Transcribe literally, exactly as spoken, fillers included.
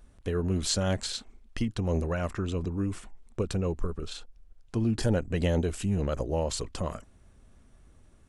They removed sacks, peeked among the rafters of the roof, but to no purpose. The lieutenant began to fume at the loss of time.